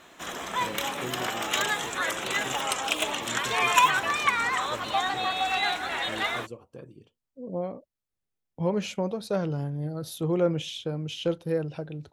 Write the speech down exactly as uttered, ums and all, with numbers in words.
التقدير. هو هو مش موضوع سهل يعني، السهولة مش مش شرط هي الحاجة اللي